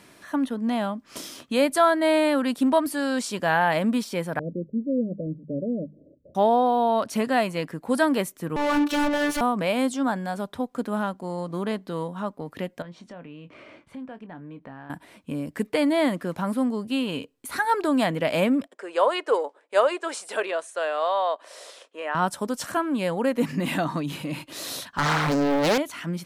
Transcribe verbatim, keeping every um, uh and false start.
참 좋네요. 예전에 우리 김범수 씨가 엠비씨에서 라디오 디제이 하던 시절에 어, 제가 이제 그 고정 게스트로 매주 만나서 토크도 하고 노래도 하고 그랬던 시절이 생각이 납니다. 예, 그때는 그 방송국이 상암동이 아니라 M 그 여의도 여의도 시절이었어요. 예, 아 저도 참 예 오래됐네요. 예, 아 예, 잠시